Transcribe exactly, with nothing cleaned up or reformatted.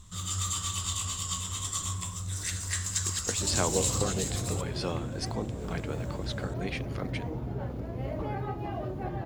Versus how well coordinated the waves are is quantified by their cross-correlation function.